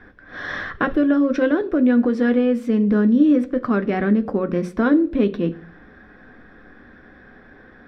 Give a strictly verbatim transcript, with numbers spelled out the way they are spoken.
عبدالله اوجالان بنیانگذار زندانی حزب کارگران کردستان پی کی